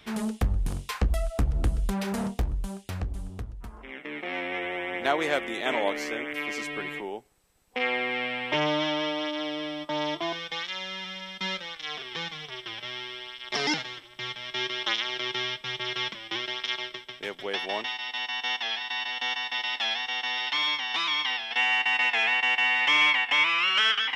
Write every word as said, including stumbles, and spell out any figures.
Now we have the analog synth. This is pretty cool. We have wave one.